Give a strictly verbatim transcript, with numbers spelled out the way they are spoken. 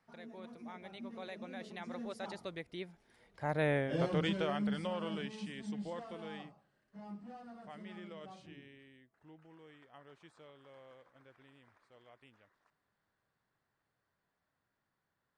Trecut am gândit cu colegul meu și ne-am propus acest obiectiv care, datorită antrenorului și suportului familiilor și clubului, am reușit să-l îndeplinim, să-l atingem.